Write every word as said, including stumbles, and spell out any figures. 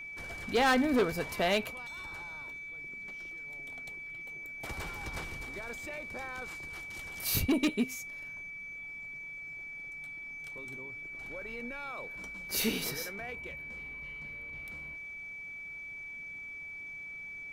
Yeah, I knew there was a tank. You gotta say, Paz. Jeez. Close the door. What do you know? Jesus. We're gonna make it.